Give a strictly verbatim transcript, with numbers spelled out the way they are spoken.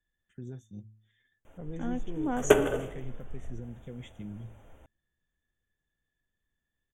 Coisa assim. Talvez Ah, isso que massa. é o que a gente tá precisando, que é um estímulo.